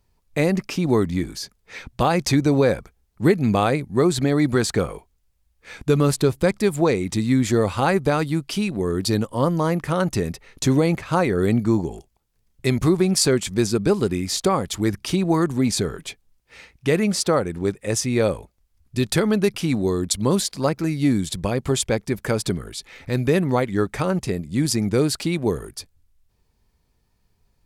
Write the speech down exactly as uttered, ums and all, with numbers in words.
And keyword use. Buy to the Web. Written by Rosemary Briscoe. The most effective way to use your high-value keywords in online content to rank higher in Google. Improving search visibility starts with keyword research. Getting started with S E O. Determine the keywords most likely used by prospective customers, and then write your content using those keywords.